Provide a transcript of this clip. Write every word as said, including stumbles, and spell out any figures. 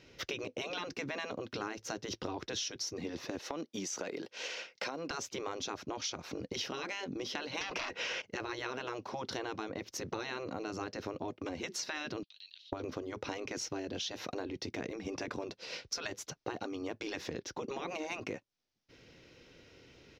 gegen England gewinnen und gleichzeitig braucht es Schützenhilfe von Israel. Kann das die Mannschaft noch schaffen? Ich frage Michael Henke. Er war jahrelang Co-Trainer beim F C Bayern an der Seite von Ottmar Hitzfeld und bei den Erfolgen von Jupp Heynckes war er der Chefanalytiker im Hintergrund, zuletzt bei Arminia Bielefeld. Guten Morgen, Herr Henke.